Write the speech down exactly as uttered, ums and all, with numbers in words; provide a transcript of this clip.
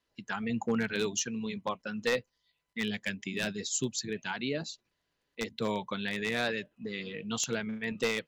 y también con una reducción muy importante en la cantidad de subsecretarias. Esto con la idea de, de no solamente